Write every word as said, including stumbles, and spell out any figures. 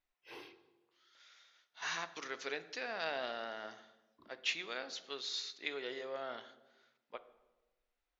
Ah, pues referente a, a Chivas, pues digo, ya lleva